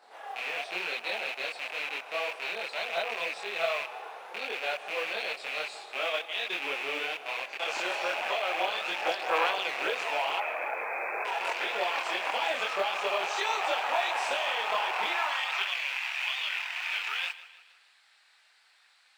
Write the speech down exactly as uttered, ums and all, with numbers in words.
Here's Huda again. I guess he's going to get called for this. I, I don't really see how Huda got four minutes unless... Well, it ended with Huda. Surfer Carr winds it back around to Griswold. He walks in, fires across the bow, shoots a great save by Peter Angelo.